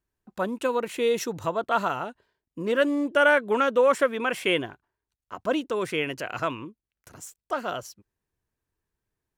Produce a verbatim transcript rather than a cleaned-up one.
पञ्चवर्षेषु भवतः निरन्तरगुणदोषविमर्शेन, अपरितोषेण च अहं त्रस्तः अस्मि।